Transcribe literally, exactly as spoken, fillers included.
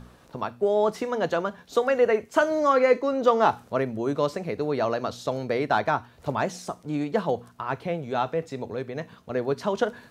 同埋過千蚊嘅獎品送俾你哋親愛嘅觀眾啊！我哋每個星期都會有禮物送俾大家，同埋喺十二月一號阿 Ken 與阿啤節目裏邊咧，我哋會抽出